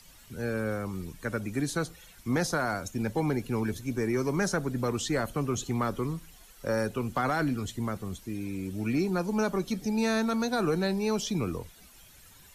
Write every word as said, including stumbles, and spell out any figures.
ε, κατά την κρίση σας, μέσα στην επόμενη κοινοβουλευτική περίοδο, μέσα από την παρουσία αυτών των σχημάτων, ε, των παράλληλων σχημάτων στη Βουλή, να δούμε να προκύπτει μια, ένα μεγάλο, ένα ενιαίο σύνολο.